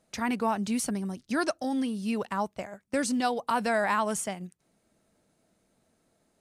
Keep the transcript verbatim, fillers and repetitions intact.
trying to go out and do something. I'm like, you're the only you out there. There's no other Allison.